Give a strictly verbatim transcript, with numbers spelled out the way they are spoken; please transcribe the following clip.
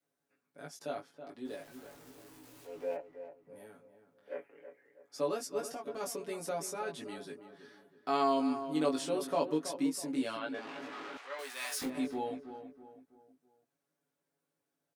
That's tough to do that. Yeah. So let's let's talk about some things outside your music. Um, you know, the show's called Books, Beats, and Beyond, and we're always asking people